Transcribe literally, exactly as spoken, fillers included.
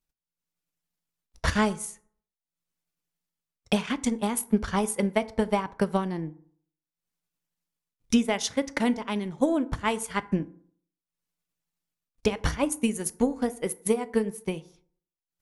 Preis. Er hat den ersten Preis im Wettbewerb gewonnen. Dieser Schritt könnte einen hohen Preis hatten. Der Preis dieses Buches ist sehr günstig.